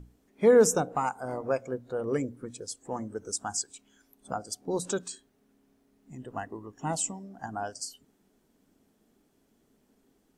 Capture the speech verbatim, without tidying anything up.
Here is that uh, Wakelet uh, link which is flowing with this message. So I'll just post it into my Google Classroom, and I'll just